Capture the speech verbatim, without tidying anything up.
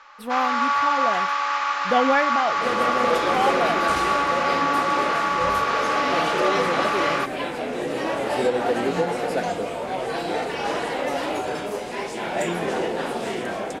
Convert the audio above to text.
What's wrong? You call us. Don't worry about what they're going to call us. Exacto.